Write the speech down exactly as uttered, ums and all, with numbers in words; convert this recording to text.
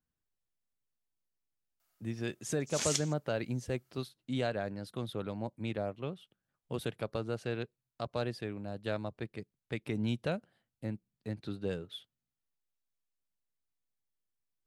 Dice, ser capaz de matar insectos y arañas con solo mo- mirarlos o ser capaz de hacer aparecer una llama peque- pequeñita en, en tus dedos.